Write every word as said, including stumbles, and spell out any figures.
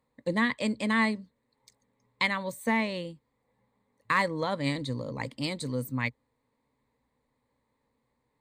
And I and and I and I will say, I love Angela, like, Angela's my